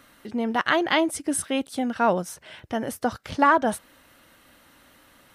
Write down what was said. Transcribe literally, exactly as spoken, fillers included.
ich nehme da ein einziges Rädchen raus, dann ist doch klar, dass